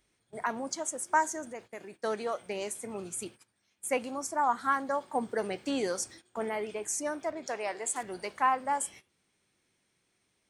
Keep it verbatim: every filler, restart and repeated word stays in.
a muchos espacios del territorio de este municipio. Seguimos trabajando comprometidos con la Dirección Territorial de Salud de Caldas